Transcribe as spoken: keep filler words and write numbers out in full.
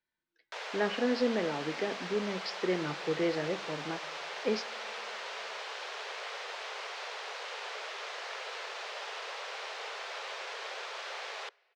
La frase melòdica, d'una extrema puresa de forma, és